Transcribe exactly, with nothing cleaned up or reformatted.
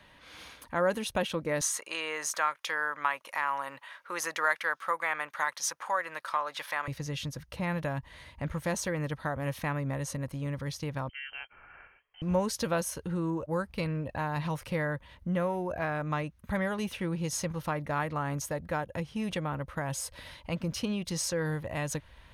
Our other special guest is Doctor Mike Allen, who is a Director of Program and Practice Support in the College of Family Physicians of Canada and Professor in the Department of Family Medicine at the University of Alberta. Most of us who work in uh, healthcare know uh, Mike primarily through his simplified guidelines that got a huge amount of press and continue to serve as a